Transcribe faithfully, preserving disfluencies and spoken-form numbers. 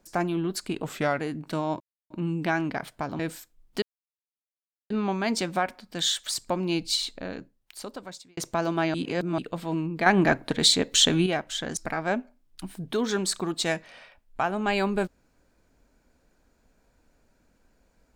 staniu ludzkiej ofiary do Nganga w Palom. W tym momencie warto też wspomnieć, co to właściwie jest Palomayo i owo Nganga, które się przewija przez sprawę. W dużym skrócie Palomayombe